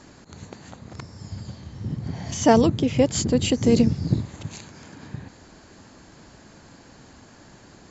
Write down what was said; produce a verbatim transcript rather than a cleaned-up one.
saluki feat сто четыре